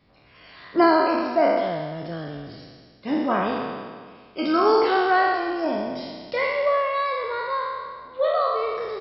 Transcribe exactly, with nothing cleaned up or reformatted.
Now, it's better, darlings. Don't worry. It'll all come right in the end. Don't you worry either, Mother. We'll all be as good as